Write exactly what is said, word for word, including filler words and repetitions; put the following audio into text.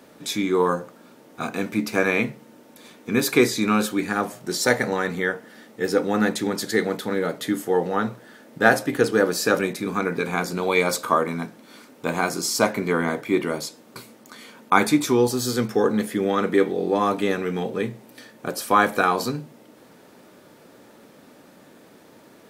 to your uh, M P ten A. In this case, you notice we have the second line here is at one ninety-two dot one sixty-eight dot one twenty dot two forty-one. That's because we have a seventy-two hundred that has an O A S card in it that has a secondary I P address. I T tools, this is important if you want to be able to log in remotely. That's five thousand.